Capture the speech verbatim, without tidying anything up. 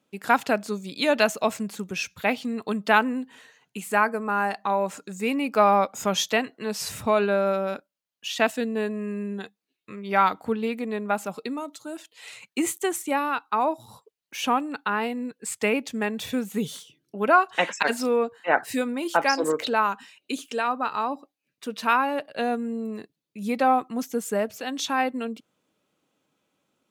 die Kraft hat, so wie ihr, das offen zu besprechen und dann, ich sage mal, auf weniger verständnisvolle Chefinnen, ja, Kolleginnen, was auch immer trifft, ist es ja auch schon ein Statement für sich, oder? Exakt. Also ja, für mich absolut. Ganz klar. Ich glaube auch total, ähm, jeder muss das selbst entscheiden und